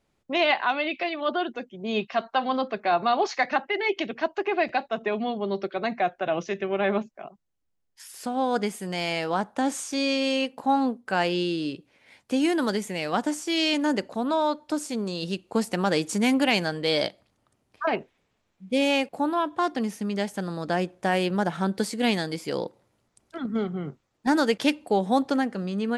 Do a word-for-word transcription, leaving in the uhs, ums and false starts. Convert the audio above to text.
で、アメリカに戻るときに買ったものとか、まあもしか買ってないけど買っとけばよかったって思うものとかなんかあったら教えてもらえますか？そうですね。私、今回、っていうのもですね、私、なんでこの都市に引っ越してまだいちねんぐらいなんで、はい。で、このアパートに住み出したのも大体まだ半年ぐらいなんですよ。うん、うん、うん。なので結構本当なんかミニマ